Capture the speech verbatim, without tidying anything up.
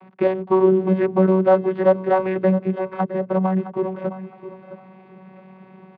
Scan करून माझे बडोदा गुजरात ग्रामीण बँकेचे खाते प्रमाणित करू शकता?